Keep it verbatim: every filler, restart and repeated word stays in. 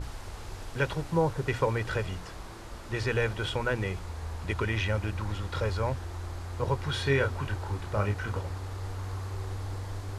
L'attroupement s'était formé très vite. Des élèves de son année, des collégiens de douze ou treize ans, repoussés à coups de coude par les plus grands.